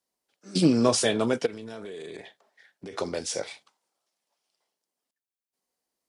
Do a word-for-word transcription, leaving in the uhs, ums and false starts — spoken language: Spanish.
No sé, no me termina de, de convencer.